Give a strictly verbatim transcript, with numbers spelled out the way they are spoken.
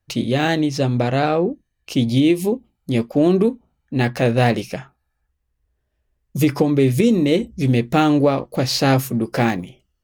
yaani zambarau, kijivu, nyekundu na kadhalika. Vikombe vinne vimepangwa kwa safu dukani.